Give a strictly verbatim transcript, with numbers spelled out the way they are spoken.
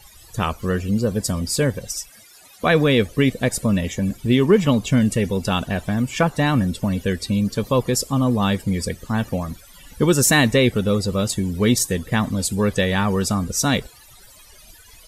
top versions of its own service. By way of brief explanation, the original Turntable dot f m shut down in twenty thirteen to focus on a live music platform. It was a sad day for those of us who wasted countless workday hours on the site.